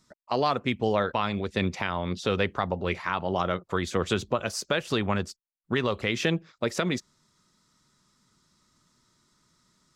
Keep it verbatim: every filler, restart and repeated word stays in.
A lot of people are buying within town, so they probably have a lot of resources, but especially when it's relocation, like somebody's